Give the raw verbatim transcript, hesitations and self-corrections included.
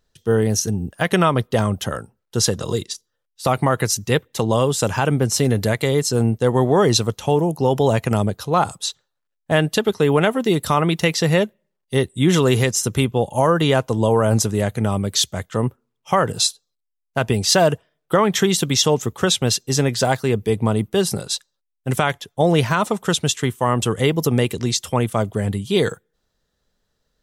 experienced an economic downturn, to say the least. Stock markets dipped to lows that hadn't been seen in decades, and there were worries of a total global economic collapse. And typically, whenever the economy takes a hit, it usually hits the people already at the lower ends of the economic spectrum hardest. That being said, growing trees to be sold for Christmas isn't exactly a big money business. In fact, only half of Christmas tree farms are able to make at least twenty-five grand a year.